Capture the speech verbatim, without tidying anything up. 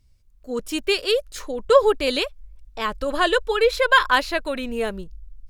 কোচিতে এই ছোট হোটেলে এত ভালো পরিষেবা আশা করিনি আমি!